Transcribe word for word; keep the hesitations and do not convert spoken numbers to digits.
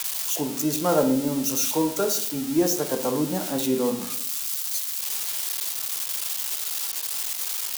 Sortisme de mínims escoltes i Dies de Catalunya a Girona.